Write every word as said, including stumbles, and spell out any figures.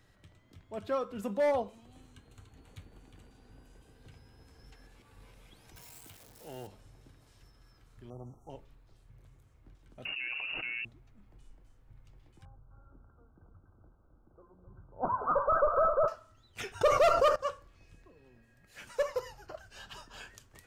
Watch out, there's a ball! Oh. You let him... Oh. I